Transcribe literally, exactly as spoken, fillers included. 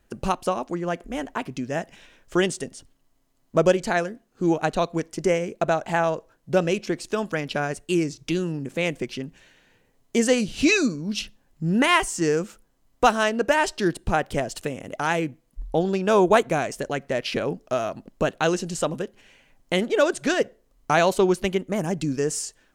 that pops off where you're like, man, I could do that. For instance, my buddy Tyler, who I talked with today about how the Matrix film franchise is doomed to fan fiction, is a huge, massive Behind the Bastards podcast fan. I only know white guys that like that show, um, but I listened to some of it, and, you know, it's good. I also was thinking, man, I do this